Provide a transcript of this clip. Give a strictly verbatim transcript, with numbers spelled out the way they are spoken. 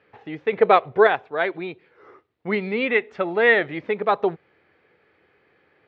You think about breath, right? We, we need it to live. You think about the